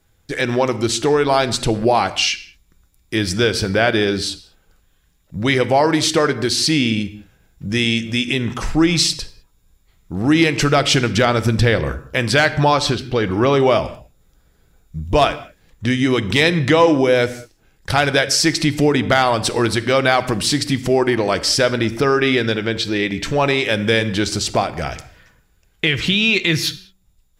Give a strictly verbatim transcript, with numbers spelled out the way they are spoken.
and one of the storylines to watch is this, and that is we have already started to see the the increased reintroduction of Jonathan Taylor. And Zach Moss has played really well. But do you again go with kind of that sixty forty balance, or does it go now from sixty forty to like seventy thirty and then eventually eighty twenty and then just a spot guy? If he is